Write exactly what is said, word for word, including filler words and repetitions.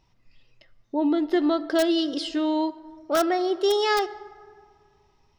我们怎么可以输？我们一定要